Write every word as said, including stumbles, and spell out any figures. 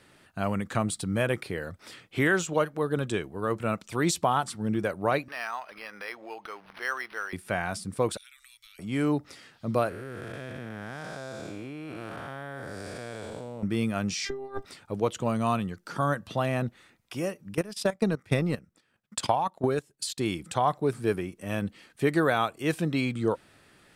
uh, when it comes to Medicare. Here's what we're going to do. We're opening up three spots. We're going to do that right now. Again, they will go very, very fast. And folks, I don't know about you, but being unsure of what's going on in your current plan, get get a second opinion. Talk with Steve, talk with Vivi, and figure out if indeed you're